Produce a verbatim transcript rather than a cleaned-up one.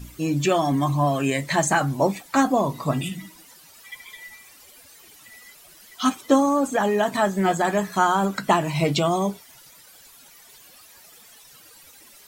این جامه های تصوف قبا کنیم. هفتاد زلت از نظر خلق در حجاب،